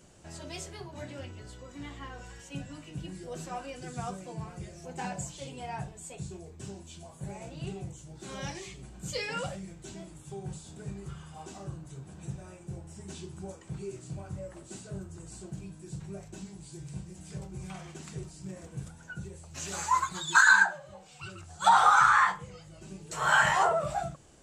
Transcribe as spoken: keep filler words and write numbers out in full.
So basically what we're doing is we're going to have, see who can keep wasabi in their mouth the longest without spitting it out in the sink. Ready? One, two.